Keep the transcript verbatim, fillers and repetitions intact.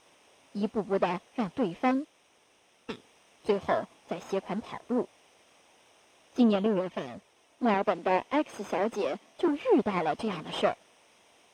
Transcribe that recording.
一步步的让对方，最后再携款跑路。今年六月份，墨尔本的 X 小姐就遇到了这样的事儿。